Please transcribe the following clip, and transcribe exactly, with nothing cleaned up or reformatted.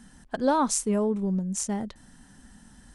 At last the old woman said,